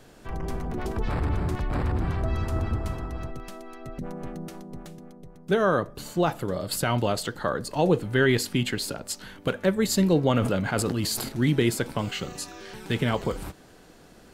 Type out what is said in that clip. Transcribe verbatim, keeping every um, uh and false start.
There are a plethora of Sound Blaster cards, all with various feature sets, but every single one of them has at least three basic functions. They can output